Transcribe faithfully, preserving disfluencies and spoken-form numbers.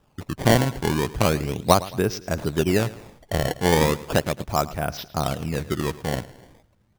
If you comment or you're trying to watch this as a video, uh, or check out the podcast uh, in their video form.